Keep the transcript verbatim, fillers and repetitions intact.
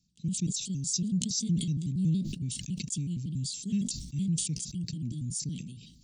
Profits fell seven percent and the new network packets and revenues flat and fixed income down slightly.